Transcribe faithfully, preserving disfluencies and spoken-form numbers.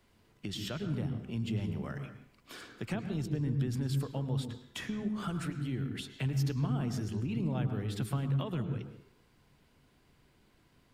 is shutting down in January. The company has been in business for almost two hundred years, and its demise is leading libraries to find other ways